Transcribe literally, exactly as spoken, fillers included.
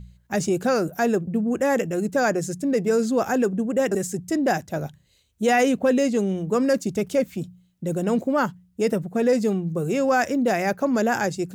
a shekarar alif dubu ɗaya da ɗari tara da sittin da biyar zuwa alif dubu ɗaya da sittin da tara. Ya yi kwalejin gwamnati ta Keffi, daga nan kuma ya tafi kwalejin Barewa inda ya kammala a shekarar